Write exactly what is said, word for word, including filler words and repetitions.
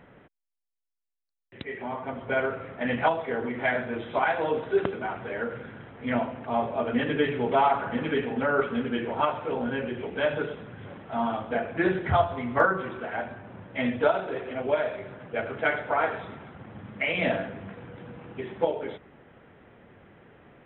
Education outcomes better, and in healthcare, we've had this siloed system out there, you know, of, of an individual doctor, an individual nurse, an individual hospital, an individual dentist, uh, that this company merges that and does it in a way that protects privacy and is focused